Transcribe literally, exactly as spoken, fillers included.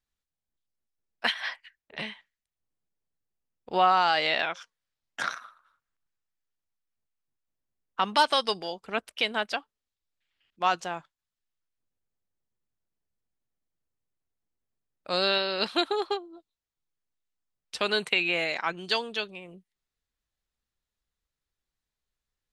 와, 예. 안 받아도 뭐, 그렇긴 하죠? 맞아. 어, 저는 되게 안정적인,